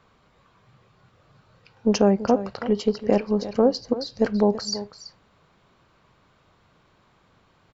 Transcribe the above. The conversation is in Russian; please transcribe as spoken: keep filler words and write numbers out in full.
джой как подключить первое устройство к sberbox